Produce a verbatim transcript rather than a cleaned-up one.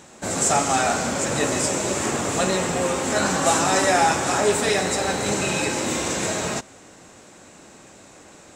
Sama sejenis itu menimbulkan bahaya H I V yang sangat tinggi.